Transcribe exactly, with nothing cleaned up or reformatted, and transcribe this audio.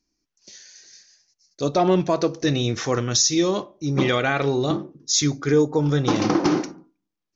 Tothom en pot obtenir informació i millorar-la si ho creu convenient.